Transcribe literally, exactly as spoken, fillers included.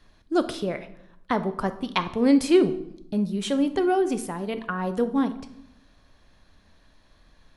Look here, I will cut the apple in two, and you shall eat the rosy side and I the white."